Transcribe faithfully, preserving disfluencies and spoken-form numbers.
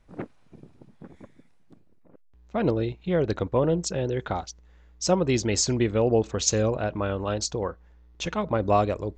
Finally, here are the components and their cost. Some of these may soon be available for sale at my online store. Check out my blog at low